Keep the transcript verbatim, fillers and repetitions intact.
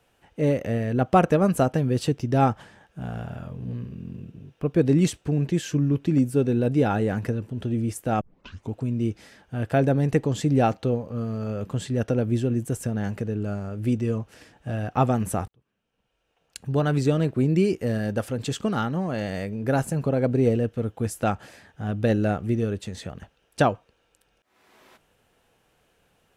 e eh, la parte avanzata invece ti dà eh, un, proprio degli spunti sull'utilizzo della D I anche dal punto di vista pratico, quindi eh, caldamente consigliato, eh, consigliata la visualizzazione anche del video eh, avanzato. Buona visione quindi eh, da Francesco Nano e grazie ancora a Gabriele per questa eh, bella video recensione. Ciao!